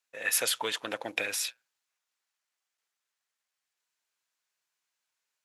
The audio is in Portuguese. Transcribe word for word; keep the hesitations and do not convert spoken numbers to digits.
essas coisas quando acontece.